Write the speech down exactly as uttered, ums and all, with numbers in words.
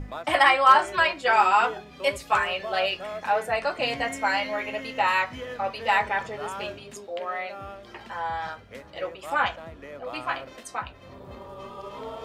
And I lost my job. It's fine. Like, I was like, okay, that's fine. We're gonna be back. I'll be back after this baby is born. Um, it'll be fine. It'll be fine. It's fine.